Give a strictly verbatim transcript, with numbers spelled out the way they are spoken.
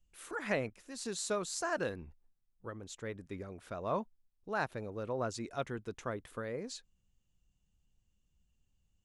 "Frank, this is so sudden," remonstrated the young fellow, laughing a little as he uttered the trite phrase.